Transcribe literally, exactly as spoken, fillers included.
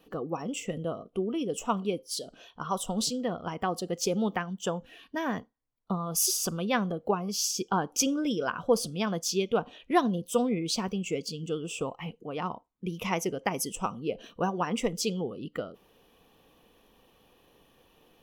一个完全的独立的创业者，然后重新的来到这个节目当中。那呃，是什么样的关系呃经历啦，或什么样的阶段让你终于下定决心，就是说哎，我要离开这个代职创业，我要完全进入一个